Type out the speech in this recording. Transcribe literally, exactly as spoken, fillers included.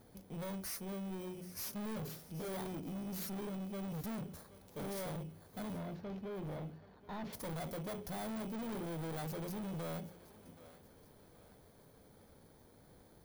Makes very smooth, very yeah. easy, very deep. Yeah, I don't know, it felt very good. After that, at that time, I didn't really realize I was in there.